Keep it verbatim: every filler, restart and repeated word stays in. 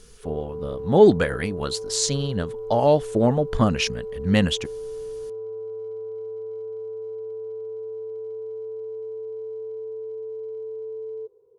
for the mulberry was the scene of all formal punishment administered.